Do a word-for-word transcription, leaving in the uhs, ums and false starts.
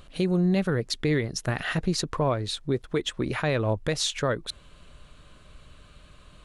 he will never experience that happy surprise with which we hail our best strokes.